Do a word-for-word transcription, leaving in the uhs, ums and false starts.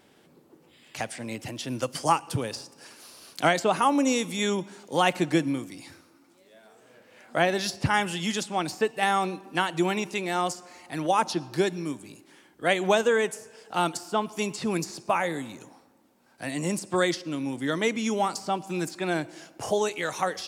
Capturing the attention, the plot twist. All right, so how many of you like a good movie? Right? There's just times where you just want to sit down, not do anything else, and watch a good movie, right? Whether it's um, something to inspire you, an inspirational movie, or maybe you want something that's going to pull at your heartstrings.